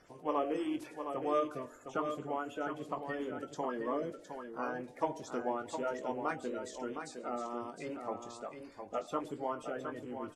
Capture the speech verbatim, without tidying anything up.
Well, I lead the work of Chelmsford Y M C A just up here in Victoria Road and Colchester Y M C A on Magdalen Street uh, in Colchester. Uh, Chelmsford Y M C A, many of you